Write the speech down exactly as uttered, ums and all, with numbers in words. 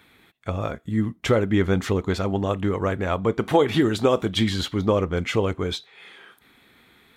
Uh, you try to be a ventriloquist. I will not do it right now. But the point here is not that Jesus was not a ventriloquist.